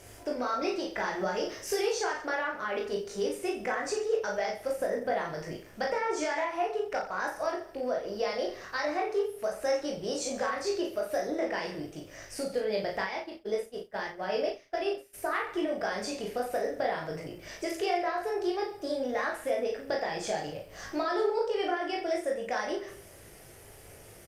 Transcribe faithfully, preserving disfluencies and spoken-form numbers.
तो मामले की कार्रवाई सुरेश आत्माराम आड़ी के खेत से गांजे की अवैध फसल बरामद हुई। बताया जा रहा है कि कपास और तुअर यानी अरहर की फसल के बीच गांजे की फसल लगाई हुई थी। सूत्रों ने बताया कि पुलिस की कार्रवाई में करीब साठ किलो गांजे की फसल बरामद हुई, जिसकी अंदाजन कीमत तीन लाख से अधिक बताई जा रही है। मालूम हो कि विभागीय पुलिस अधिकारी